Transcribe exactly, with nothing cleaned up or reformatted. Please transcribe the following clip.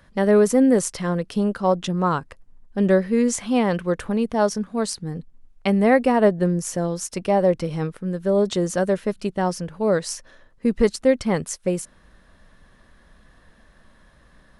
Now there was in this town a king called Jamak, under whose hand were twenty thousand horsemen, and there gathered themselves together to him from the villages other fifty thousand horse, who pitched their tents face